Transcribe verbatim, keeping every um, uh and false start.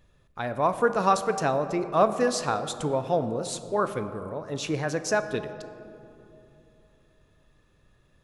I have offered the hospitality of this house to a homeless orphan girl, and she has accepted it.